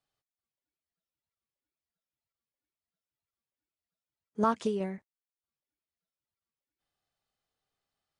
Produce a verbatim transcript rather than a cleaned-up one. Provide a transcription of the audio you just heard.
Lock ear.